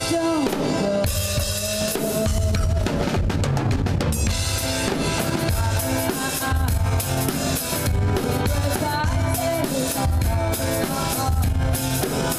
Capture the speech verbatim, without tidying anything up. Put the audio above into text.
Don't go.